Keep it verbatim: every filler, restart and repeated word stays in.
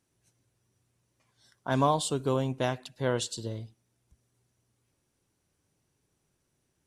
I'm also going back to Paris today.